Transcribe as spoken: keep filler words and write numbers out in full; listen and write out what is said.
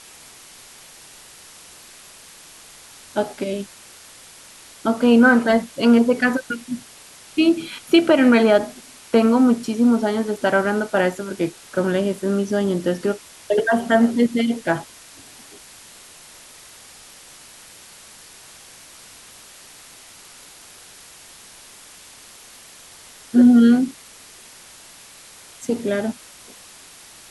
Ok, ok, no, entonces en ese caso sí, sí, pero en realidad tengo muchísimos años de estar ahorrando para esto porque, como le dije, ese es mi sueño, entonces creo que estoy bastante cerca. Ujú, sí, claro.